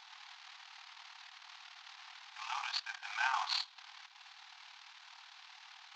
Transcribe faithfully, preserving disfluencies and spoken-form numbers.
You'll notice that the mouse